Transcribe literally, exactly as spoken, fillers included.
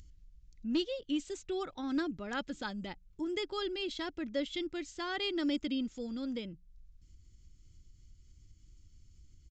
मिगी इस स्टोर औना बड़ा पसंद ऐ। उं'दे कोल म्हेशा प्रदर्शन पर सारे नमेंतरीन फोन होंदे न।